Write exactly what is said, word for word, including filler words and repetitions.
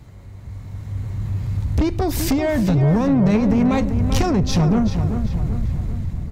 People feared that one day they might kill each other.